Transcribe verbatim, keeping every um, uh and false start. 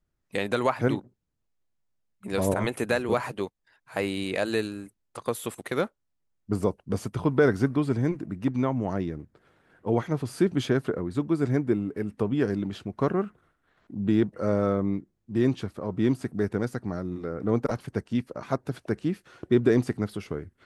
يعني ده حلو. لوحده، يعني لو اه استعملت ده بالظبط. لوحده هيقلل تقصف وكده؟ بالظبط، بس تاخد بالك زيت جوز الهند بتجيب نوع معين. هو احنا في الصيف مش هيفرق قوي، زيت جوز الهند ال- الطبيعي اللي مش مكرر بيبقى بينشف او بيمسك بيتماسك مع ال... لو انت قاعد في تكييف، حتى في التكييف بيبدأ يمسك نفسه شويه.